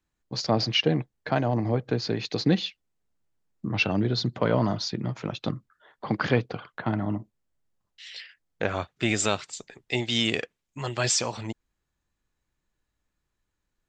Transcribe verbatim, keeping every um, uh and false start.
was draußen stehen. Keine Ahnung, heute sehe ich das nicht. Mal schauen, wie das in ein paar Jahren aussieht. Ne? Vielleicht dann konkreter, keine Ahnung. Ja, wie gesagt, irgendwie, man weiß ja auch nie,